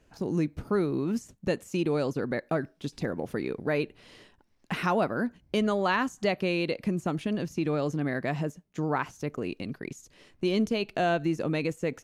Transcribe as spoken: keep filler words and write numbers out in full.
absolutely proves that seed oils are are just terrible for you, right? However, in the last decade, consumption of seed oils in America has drastically increased. The intake of these omega six